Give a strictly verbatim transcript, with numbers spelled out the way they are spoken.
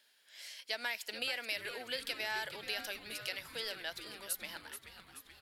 Jag märkte mer och mer hur olika vi är och det har tagit mycket energi av mig att umgås med henne.